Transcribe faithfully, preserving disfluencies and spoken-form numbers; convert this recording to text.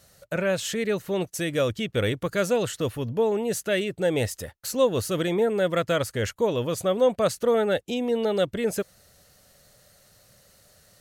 расширил функции голкипера и показал, что футбол не стоит на месте. К слову, современная вратарская школа в основном построена именно на принципе